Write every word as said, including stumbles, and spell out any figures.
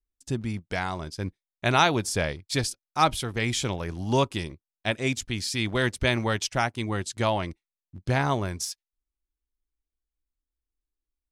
to be balanced. And and I would say, just observationally looking at H P C, where it's been, where it's tracking, where it's going, balance